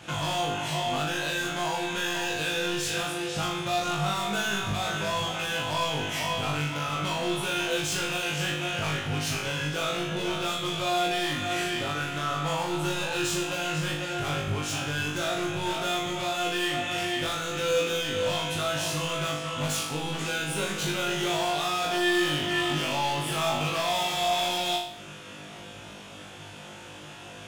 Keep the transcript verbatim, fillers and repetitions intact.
من امام عشق چنبر همه پروانه ها در نماز عشق در پشت در بودم ولی در نماز عشق در پشت در بودم ولی در دل آتش شدم مشغول ذکر یا علی یا زهرا